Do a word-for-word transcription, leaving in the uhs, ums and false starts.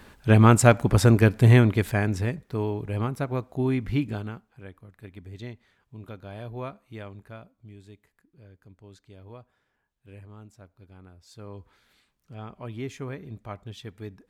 रहमान साहब को पसंद करते हैं, उनके फ़ैन्स हैं, तो रहमान साहब का कोई भी गाना रिकॉर्ड करके भेजें, उनका गाया हुआ या उनका म्यूज़िक कंपोज किया हुआ रहमान साहब का गाना। सो so, uh, और ये शो है इन पार्टनरशिप विद